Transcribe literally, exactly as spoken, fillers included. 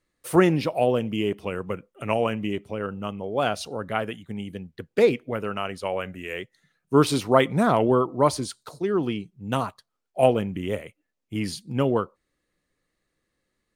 fringe all N B A player, but an all N B A player nonetheless, or a guy that you can even debate whether or not he's all N B A, versus right now where Russ is clearly not all N B A. He's nowhere